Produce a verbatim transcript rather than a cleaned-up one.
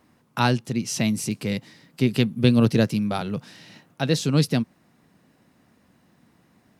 altri sensi che, che, che vengono tirati in ballo. Adesso noi stiamo